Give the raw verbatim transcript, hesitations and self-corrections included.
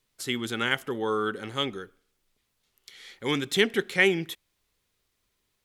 He was an afterward and hungered. And when the tempter came to